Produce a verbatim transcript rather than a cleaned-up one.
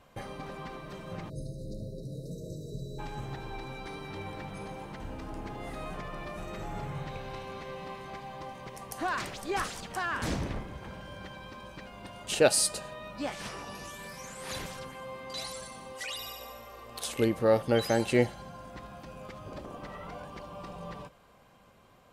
Ha! Yeah! Ha! Chest. Yes. Sleeper, no thank you.